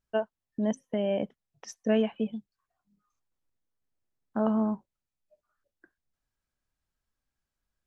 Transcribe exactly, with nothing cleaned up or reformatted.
الناس آه، تستريح فيها. اه.